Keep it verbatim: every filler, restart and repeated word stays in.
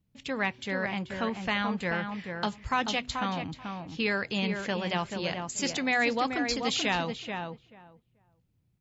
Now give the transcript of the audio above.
Director and co-founder of Project Home here in Philadelphia. Sister Mary, welcome to the show.